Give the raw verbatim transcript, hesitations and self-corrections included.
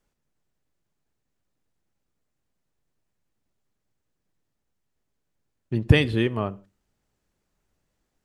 Entendi, mano.